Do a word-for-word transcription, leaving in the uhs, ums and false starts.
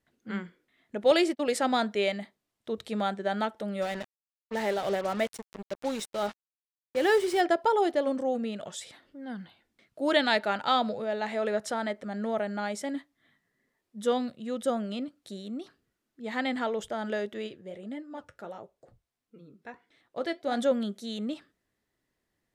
Mm. No poliisi tuli saman tien tutkimaan tätä Naktongjoen lähellä olevaa metsättynyttä puistoa ja löysi sieltä paloitellun ruumiin osia. No niin. Kuuden aikaan aamuyöllä he olivat saaneet tämän nuoren naisen, Jong Yuzongin, kiinni, ja hänen hallustaan löytyi verinen matkalaukku. Niinpä. Otettuaan Jongin kiinni,